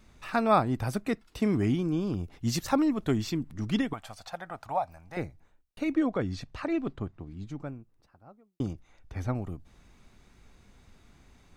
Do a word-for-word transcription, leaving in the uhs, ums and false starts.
한화 이 다섯 개 팀 외인이 이십삼 일부터 이십육 일에 걸쳐서 차례로 들어왔는데 케이비오가 이십팔 일부터 또 이 주간 자가 경기 대상으로